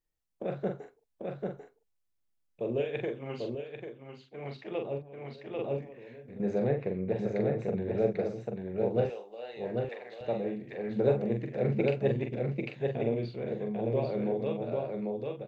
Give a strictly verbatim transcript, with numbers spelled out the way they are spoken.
والله المش... المش... المشكلة الأكبر المشكلة الأكبر إن زمان كان إن بيحصل كده زمان مثلا كان بيحصل للولاد كده بس. مثلا للولاد والله بس. والله يعني والله دي حاجة مش طبيعية، يعني البنات طب أنت بتعملي كده البنات ليه؟ بتعملي كده أنا ليه؟ مش فاهم أنا الموضوع مش فاهم الموضوع الموضوع بقى الموضوع